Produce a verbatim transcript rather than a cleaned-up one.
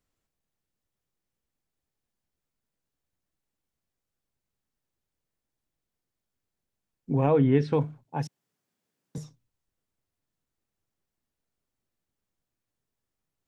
Wow, y eso, así es.